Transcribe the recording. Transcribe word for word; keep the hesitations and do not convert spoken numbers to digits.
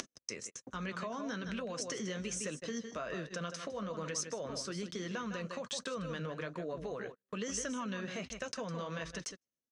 Amerikanen blåste i en visselpipa utan att få någon respons och gick i land en kort stund med några gåvor. Polisen har nu häktat honom efter